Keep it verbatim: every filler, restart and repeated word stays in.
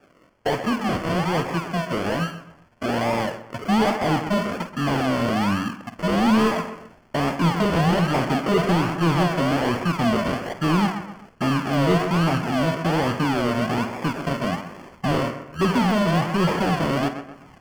Output mechanism of sixty-seven, uh, here I put my player uh, instead of not like an open resistor that I see from the screen, and, and this one like a mixer I think there was about six seconds. Now, this is one of the first times I